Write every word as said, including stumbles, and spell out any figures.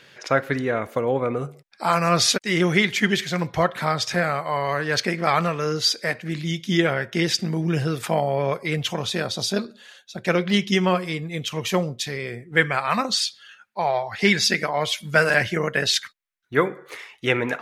Tak fordi jeg får lov at være med. Anders, det er jo helt typisk sådan en podcast her, og jeg skal ikke være anderledes, at vi lige giver gæsten mulighed for at introducere sig selv. Så kan du ikke lige give mig en introduktion til, hvem er Anders, og helt sikkert også, hvad er HeroDesk? Jo, jamen